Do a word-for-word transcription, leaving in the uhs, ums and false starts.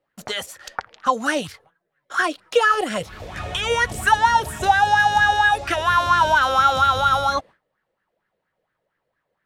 this. Oh, wait. I got it. It's so, so